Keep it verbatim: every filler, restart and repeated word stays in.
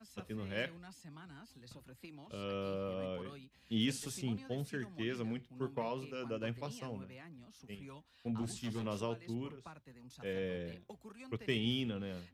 Batendo recorde. Uh, e isso, sim, com certeza, muito por causa da, da, da inflação, né? Tem combustível nas alturas, é, proteína, né?